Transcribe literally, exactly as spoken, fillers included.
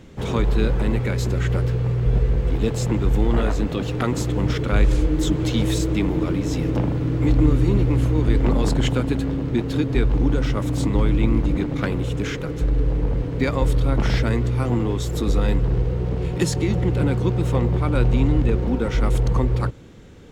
Heute eine Geisterstadt. Die letzten Bewohner sind durch Angst und Streit zutiefst demoralisiert. Mit nur wenigen Vorräten ausgestattet, betritt der Bruderschaftsneuling die gepeinigte Stadt. Der Auftrag scheint harmlos zu sein. Es gilt, mit einer Gruppe von Paladinen der Bruderschaft Kontakt